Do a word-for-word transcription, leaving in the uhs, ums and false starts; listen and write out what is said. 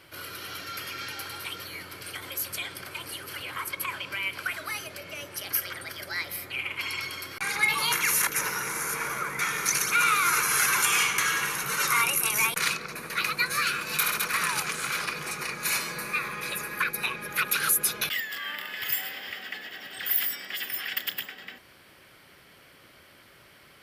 Thank you, young visitor. Thank you for your hospitality, Brad. By the way, Enrique, Jack's sleeping with your wife.